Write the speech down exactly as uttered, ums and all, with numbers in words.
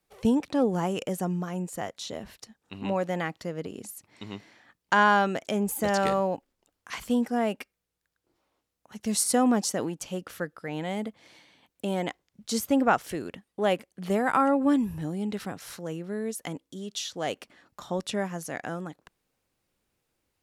think delight is a mindset shift mm-hmm. more than activities. Mm-hmm. Um, and so I think like, like there's so much that we take for granted, and just think about food. Like there are one million different flavors, and each like culture has their own like